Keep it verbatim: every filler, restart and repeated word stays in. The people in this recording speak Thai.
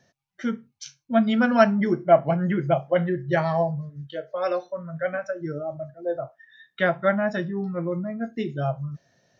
คือวันนี้มันวันหยุดแบบวันหยุดแบบวันหยุดยาวมึงเก็ตป่ะแล้วคนมันก็น่าจะเยอะมันก็เลยแบบแกร็บก็น่าจะยุ่งแล้วรถแม่งก็ติดอ่ะมึง